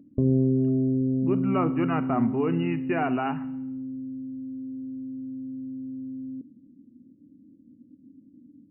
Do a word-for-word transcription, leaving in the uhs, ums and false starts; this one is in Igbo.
Goodluck Jonathan bụ onye isi ala.